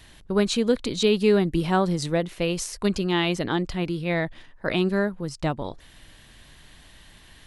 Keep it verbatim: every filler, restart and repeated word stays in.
But when she looked at Jaegu and beheld his red face, squinting eyes, and untidy hair, her anger was double.